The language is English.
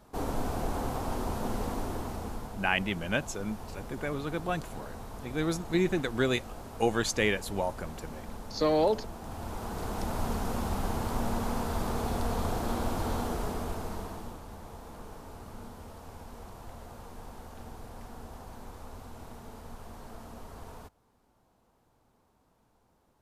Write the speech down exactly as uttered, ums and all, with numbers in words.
ninety minutes, and I think that was a good length for it. Like, there wasn't anything that really overstayed its welcome to me. Sold.